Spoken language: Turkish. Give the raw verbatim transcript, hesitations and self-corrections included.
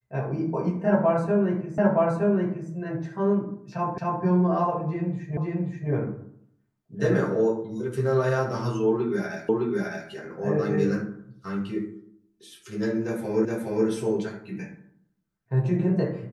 Yani o Inter Barcelona ikilisinden Barcelona ikilisinden çıkanın şampiyonluğu alabileceğini düşünüyorum. düşünüyorum. Değil mi? O yarı final ayağı daha zorlu bir ayak. Zorlu bir ayak yani. Oradan evet. gelen sanki finalinde favori favorisi olacak gibi. Yani çünkü de